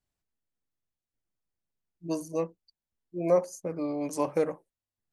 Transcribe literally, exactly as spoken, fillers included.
بالظبط، نفس الظاهرة.